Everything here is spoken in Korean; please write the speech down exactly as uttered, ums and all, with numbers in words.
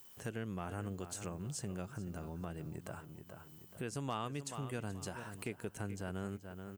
상태를 말하는 것처럼 생각한다고 말입니다. 그래서 마음이 청결한 자, 깨끗한 자는